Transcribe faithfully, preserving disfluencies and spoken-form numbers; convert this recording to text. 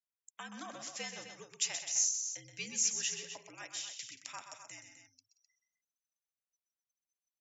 I'm not a fan of group chats and being socially obliged to be part of them.